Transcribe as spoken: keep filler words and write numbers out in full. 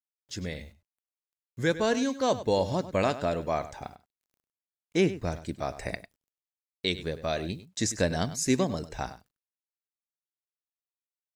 में व्यापारियों का बहुत बड़ा कारोबार था। एक बार की बात है, एक व्यापारी जिसका नाम सेवामल था,